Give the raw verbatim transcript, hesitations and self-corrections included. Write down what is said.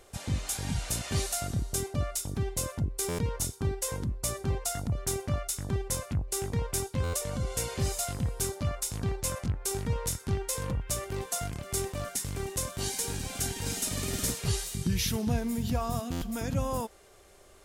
Հիշում եմ յադ մերով